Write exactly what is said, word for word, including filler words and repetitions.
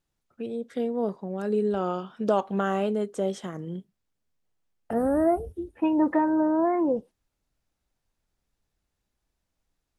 มีเพลงโปรดของวาลินเหรอดอกไม้ในใจฉันเอ้ยเพลงเดียวกันเลย